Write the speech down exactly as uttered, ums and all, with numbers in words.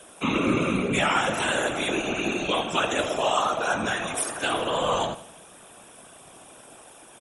بعذاب وقد خاب من افترى.